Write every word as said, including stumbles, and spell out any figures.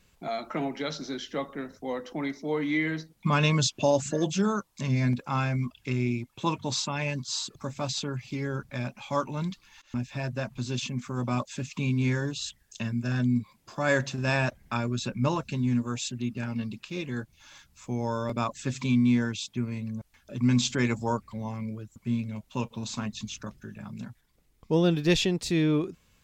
uh, criminal justice instructor for twenty-four years. My name is Paul Folger, and I'm a political science professor here at Heartland. I've had that position for about fifteen years. And then prior to that, I was at Millikan University down in Decatur for about fifteen years doing administrative work along with being a political science instructor down there. Well, in addition to